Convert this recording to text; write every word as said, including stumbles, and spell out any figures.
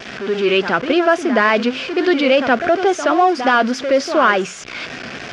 do direito à privacidade e do direito à proteção aos dados pessoais.